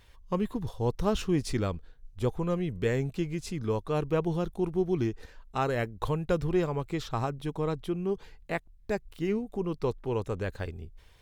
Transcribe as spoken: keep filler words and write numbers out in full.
আমি খুব হতাশ হয়েছিলাম যখন আমি ব্যাঙ্কে গেছি লকার ব্যবহার করব বলে, আর এক ঘন্টা ধরে আমাকে সাহায্য করার জন্য একটা কেউ কোনও তৎপরতা দেখায়নি।